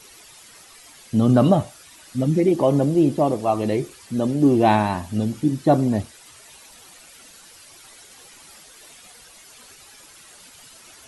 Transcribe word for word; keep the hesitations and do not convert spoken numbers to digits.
Nó nấm à? Nấm thế thì có nấm gì cho được vào cái đấy? Nấm đùi gà, nấm kim châm này.